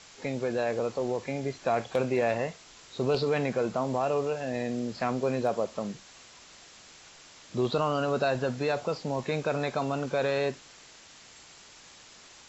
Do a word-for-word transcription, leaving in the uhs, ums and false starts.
Walking पे जाया करो, तो वॉकिंग भी स्टार्ट कर दिया है। सुबह सुबह निकलता हूँ बाहर और शाम को नहीं जा पाता हूँ। दूसरा उन्होंने बताया जब भी आपका स्मोकिंग करने का मन करे